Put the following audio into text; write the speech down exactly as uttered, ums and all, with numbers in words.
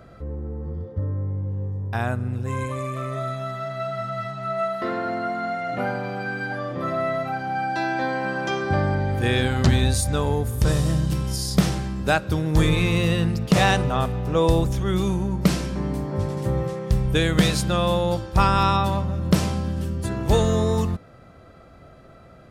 and leave. There is no fence that the wind cannot blow through. There is no power